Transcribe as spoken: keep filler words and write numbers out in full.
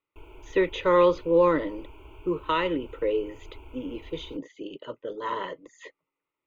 Sir Charles Warren, who highly praised the efficiency of the lads.